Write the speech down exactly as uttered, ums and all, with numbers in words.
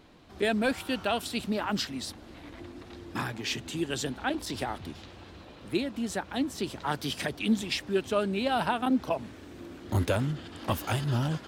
Wer möchte, darf sich mir anschließen. Magische Tiere sind einzigartig. Wer diese Einzigartigkeit in sich spürt, soll näher herankommen. Und dann, auf einmal,